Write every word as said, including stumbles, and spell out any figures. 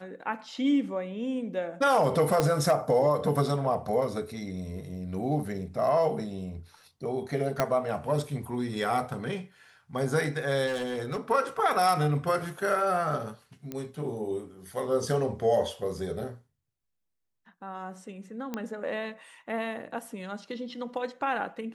ativo ainda? Não, estou fazendo essa pós, estou fazendo uma pós aqui em, em nuvem e tal, estou querendo acabar minha pós, que inclui I A também, mas aí é, não pode parar, né? Não pode ficar muito falando assim, eu não posso fazer, né? Ah, sim, sim. Não, mas é, é, é, assim, eu acho que a gente não pode parar, tem